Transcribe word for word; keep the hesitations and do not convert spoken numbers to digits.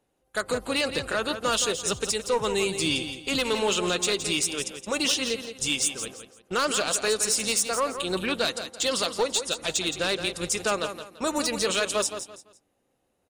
Как конкуренты крадут наши запатентованные идеи, или мы можем начать действовать. Мы решили действовать. Нам же остается сидеть в сторонке и наблюдать, чем закончится очередная битва титанов. Мы будем держать вас